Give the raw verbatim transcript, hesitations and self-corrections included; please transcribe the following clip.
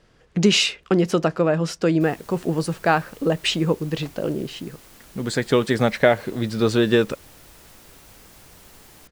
když o něco takového stojíme jako v uvozovkách lepšího, udržitelnějšího. Kdo by se chtěl o těch značkách víc dozvědět,